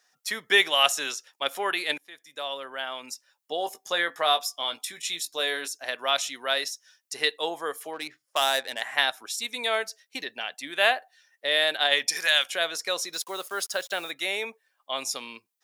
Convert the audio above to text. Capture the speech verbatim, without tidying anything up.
Two big losses, my forty and fifty dollars rounds, both player props on two Chiefs players. I had Rashee Rice to hit over forty-five and a half receiving yards. He did not do that. And I did have Travis Kelce to score the first touchdown of the game on some